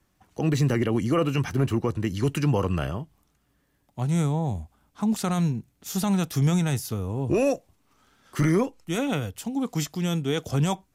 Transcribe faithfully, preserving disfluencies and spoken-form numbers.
꽝 대신 닭이라고 이거라도 좀 받으면 좋을 것 같은데 이것도 좀 멀었나요? 아니에요. 한국 사람 수상자 두 명이나 있어요. 오? 그래요? 예. 천구백구십구 년도에 권혁